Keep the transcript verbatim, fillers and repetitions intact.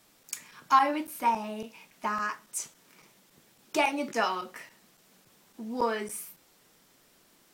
I would say that getting a dog was